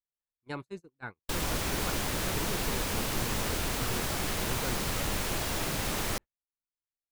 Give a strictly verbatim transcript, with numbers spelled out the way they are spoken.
nhằm xây dựng Đảng